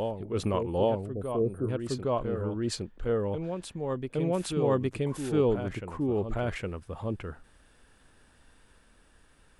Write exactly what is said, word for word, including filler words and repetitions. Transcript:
It was not long before we had forgotten her recent peril, and once more became, and once more became filled with the cruel passion of the hunter.